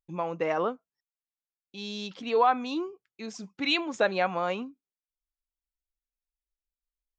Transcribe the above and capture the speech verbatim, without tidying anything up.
irmão dela, e criou a mim e os primos da minha mãe.